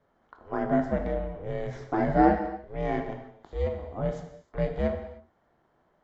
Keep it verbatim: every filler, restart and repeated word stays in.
My best friend is Faisal. Me and him always play game.